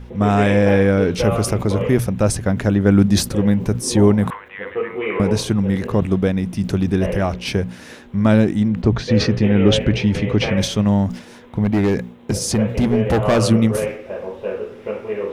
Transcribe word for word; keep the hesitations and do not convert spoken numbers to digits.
Ma è, cioè, questa cosa qui è fantastica anche a livello di strumentazione. Adesso non mi ricordo bene i titoli delle tracce, ma in Toxicity nello specifico ce ne sono, come dire, sentivo un po' quasi un'inf-